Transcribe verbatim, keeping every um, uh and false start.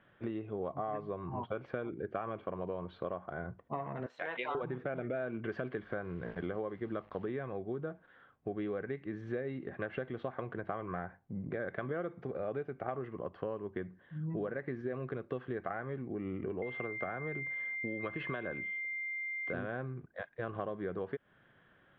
ليه هو اعظم اه مسلسل اتعمل في رمضان الصراحه يعني. اه انا سمعت يعني هو دي عنه. فعلا بقى رساله الفن، اللي هو بيجيب لك قضيه موجوده وبيوريك ازاي احنا بشكل صح ممكن نتعامل معاها. جا- كان بيعرض قضيه التحرش بالاطفال وكده، مم. ووراك ازاي ممكن الطفل يتعامل وال- والاسره تتعامل ومفيش ملل. تمام. يا يا نهار ابيض، هو في